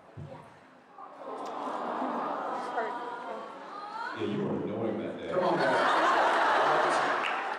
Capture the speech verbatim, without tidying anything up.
Yeah, you were annoying that day. Come on, guys.